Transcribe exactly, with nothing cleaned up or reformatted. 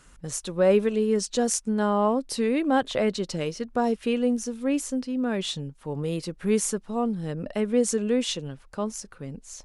Mister Waverley is just now too much agitated by feelings of recent emotion for me to press upon him a resolution of consequence.